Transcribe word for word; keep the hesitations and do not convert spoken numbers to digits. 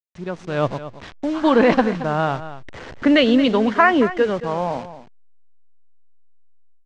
드렸어요. 홍보를 해야 된다. 근데 이미 너무 사랑이 느껴져서